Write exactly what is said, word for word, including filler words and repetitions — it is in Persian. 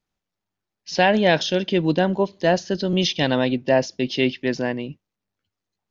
سر یخچال که بودم گفت دستتو میشکنم اگه دست به کیک بزنی